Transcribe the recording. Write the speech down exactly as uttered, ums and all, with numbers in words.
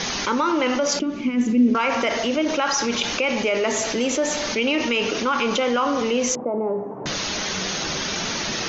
Among members too has been rife that even clubs which get their leases renewed may not enjoy long lease tenures.